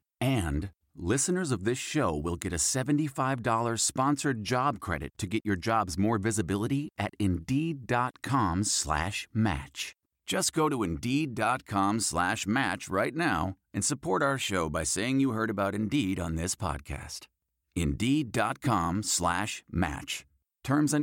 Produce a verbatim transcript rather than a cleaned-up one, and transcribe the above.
And listeners of this show will get a seventy-five dollars sponsored job credit to get your jobs more visibility at Indeed.com slash match. Just go to Indeed.com slash match right now and support our show by saying you heard about Indeed on this podcast. Indeed.com slash match. Terms and